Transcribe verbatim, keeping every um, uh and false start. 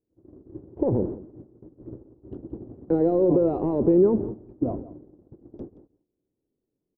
And I got a little bit of that jalapeno. Yeah.